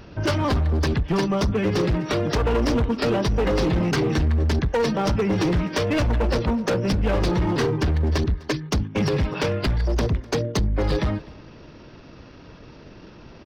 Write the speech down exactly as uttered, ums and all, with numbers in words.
You're my baby, for the love of your last baby. Oh my baby, you're my baby. It's